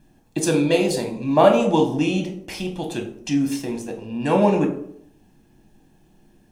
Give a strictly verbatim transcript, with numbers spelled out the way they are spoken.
It's amazing. Money will lead people to do things that no one would